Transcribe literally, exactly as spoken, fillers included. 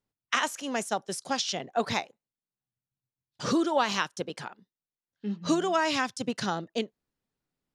asking myself this question, okay, who do I have to become? Mm-hmm. Who do I have to become in